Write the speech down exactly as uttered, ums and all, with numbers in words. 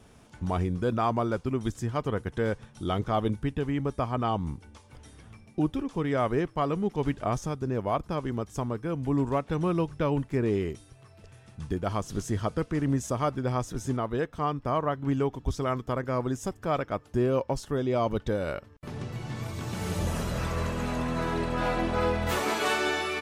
මහින්ද නාමල් ඇතුළු විසිහතරකට ලංකාවෙන් පිටවීම තහනම්. උතුරු කොරියාවේ පළමු කොවිඩ් ආසාධනය වාර්තාවීමත් සමඟ මුළු රටම ලොක්ඩවුන් කරේ. දෙදහස් විසි හත පිරිමි සහ දෙදහස් විසි නවය කාන්තා රග්වි ලෝක කුසලාන තරගාවලි සත්කාරකත්වය ඔස්ට්‍රේලියාවට.